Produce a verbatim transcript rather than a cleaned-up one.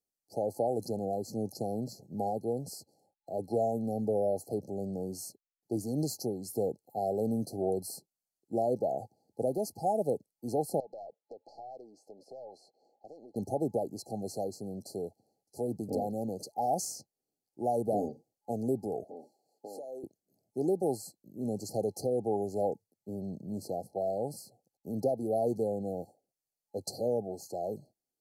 profile, a generational change, migrants, a growing number of people in these these industries that are leaning towards Labor. But I guess part of it is also about the parties themselves. I think we can probably break this conversation into three big mm. dynamics: us, Labor, mm. and Liberal. Mm. So the Liberals, you know, just had a terrible result in New South Wales. In W A, they're in a, a terrible state.